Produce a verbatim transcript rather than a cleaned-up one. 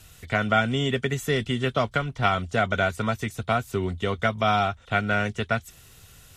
อาคารบานี้ได้ปฏิเสธที่จะตอบคำถามจากบรรดาสมาชิกสภาสูงเกี่ยวกับว่าทานางจะตัด